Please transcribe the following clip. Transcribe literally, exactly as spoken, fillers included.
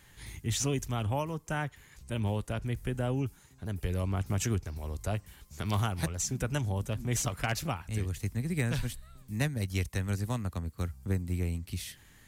És Zoit már hallották, de nem hallották még például, hát nem például, már, már csak őt nem hallották, mert ma hárman hát, leszünk, tehát nem hallották még Szakács Máté. Jó, most itt neked igen, ez most nem egyértelmű, azért vannak, amikor vendégeink is